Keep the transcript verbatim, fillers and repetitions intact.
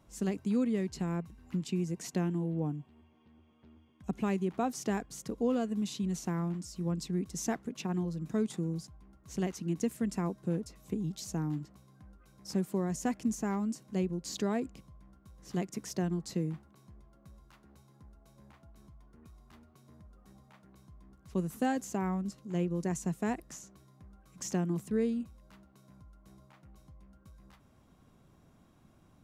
Select the Audio tab and choose External one. Apply the above steps to all other Maschine sounds you want to route to separate channels in Pro Tools, selecting a different output for each sound. So for our second sound, labelled Strike, select External two. For the third sound, labelled S F X, External three.